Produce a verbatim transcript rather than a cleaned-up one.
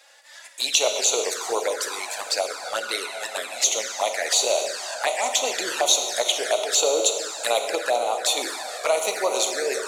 Each episode of Corvette Today comes out Monday at midnight Eastern, like I said. I actually do have some extra episodes, and I put that out too. But I think what is really